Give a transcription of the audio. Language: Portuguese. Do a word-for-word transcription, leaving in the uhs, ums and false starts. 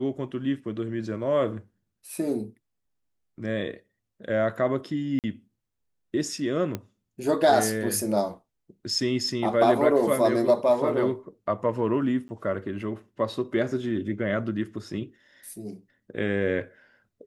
gol contra o Liverpool em dois mil e dezenove, Sim. né? É, acaba que esse ano, Jogaço, por é, sinal. sim, sim, vai lembrar que o Apavorou, o Flamengo Flamengo, o apavorou. Flamengo apavorou o Liverpool, cara. Aquele jogo passou perto de, de ganhar do Liverpool, sim. Sim.